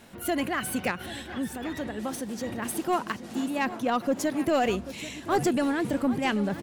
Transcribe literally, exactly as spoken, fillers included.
Classica. Un saluto dal vostro D J classico Attilia Chioco Cernitori. Oggi abbiamo un altro compleanno da